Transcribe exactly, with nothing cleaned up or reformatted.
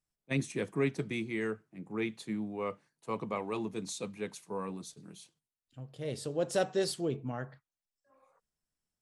Thanks, Jeff. Great to be here and great to uh, talk about relevant subjects for our listeners. Okay, so what's up this week, Mark?